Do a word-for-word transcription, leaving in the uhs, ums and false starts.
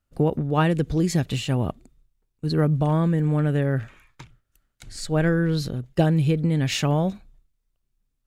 What, why did the police have to show up? Was there a bomb in one of their sweaters, a gun hidden in a shawl?